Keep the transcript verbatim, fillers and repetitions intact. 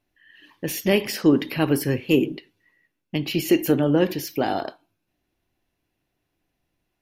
A snake's hood covers her head, and she sits on a lotus flower.